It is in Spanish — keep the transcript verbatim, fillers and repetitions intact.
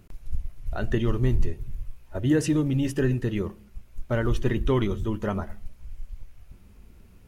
Anteriormente, había sido ministra de Interior para los Territorios de Ultramar.